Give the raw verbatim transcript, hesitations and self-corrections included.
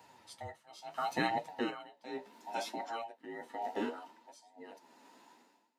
Start from the second table. This will draw the beer from the beer. This is what